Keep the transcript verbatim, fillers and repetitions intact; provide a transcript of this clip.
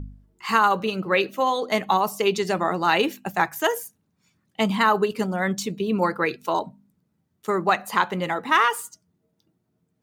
how being grateful in all stages of our life affects us and how we can learn to be more grateful for what's happened in our past